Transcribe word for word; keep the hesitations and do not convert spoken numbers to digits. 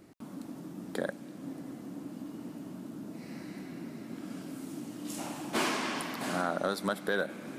Okay. Ah, that was much better.